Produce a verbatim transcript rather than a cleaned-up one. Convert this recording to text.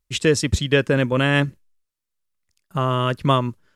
Pište, jestli přijdete nebo ne. Ať mám